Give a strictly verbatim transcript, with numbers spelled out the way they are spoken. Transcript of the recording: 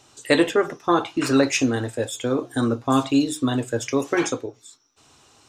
Editor of the party's election manifesto and the party's manifesto of principles.